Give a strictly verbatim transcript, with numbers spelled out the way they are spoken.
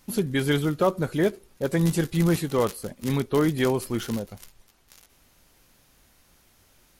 Тридцать безрезультатных лет — это нетерпимая ситуация, и мы то и дело слышим это.